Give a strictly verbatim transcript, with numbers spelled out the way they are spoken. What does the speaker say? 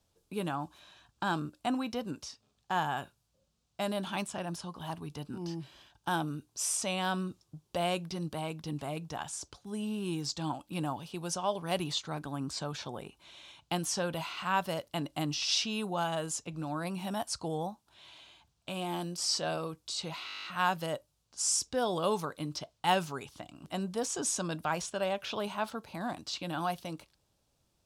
you know, um, and we didn't. Uh, and in hindsight, I'm so glad we didn't. Mm. Um, Sam begged and begged and begged us, please don't, you know, he was already struggling socially. And so to have it, and, and she was ignoring him at school. And so to have it spill over into everything. And this is some advice that I actually have for parents. You know, I think